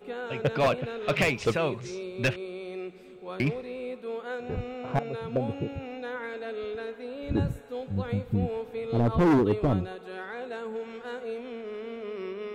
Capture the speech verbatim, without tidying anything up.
Thank God. Okay, so the ونريد أن نمن على الذين استضعفوا في الأرض ونجعلهم أئمة